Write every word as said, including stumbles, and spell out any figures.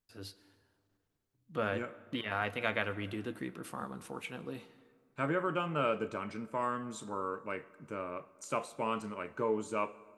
But yep. yeah, I think I got to redo the creeper farm, unfortunately. Have you ever done the the dungeon farms where like the stuff spawns and it like goes up